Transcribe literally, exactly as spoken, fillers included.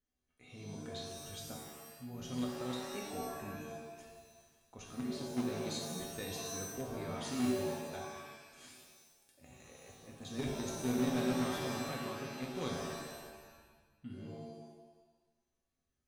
heimokäsityksestä voisi olla tällaista ekotyötä, koska niissä kuitenkin se yhteistyö pohjaa siihen, että, että se yhteistyö nimenomaan saa aikaan kaikkein toimeen. Hmm.